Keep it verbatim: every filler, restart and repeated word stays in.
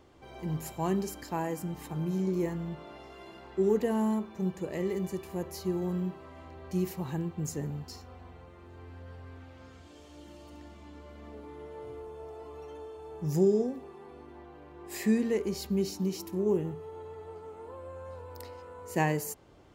in Freundeskreisen, Familien oder punktuell in Situationen, die vorhanden sind. Wo fühle ich mich nicht wohl? Sei es